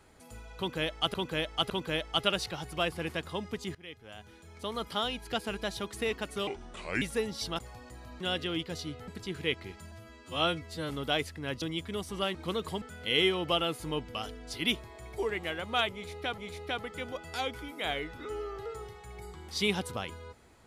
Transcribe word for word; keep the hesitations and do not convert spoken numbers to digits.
今回あ今回あ今回新しく発売されたコンプチフレークはそんな単一化された食生活を改善します。味を生かしコンプチフレークワンちゃんの大好きな肉の素材、このコン栄養バランスもバッチリ。これなら毎日食べても飽きないぞ。新発売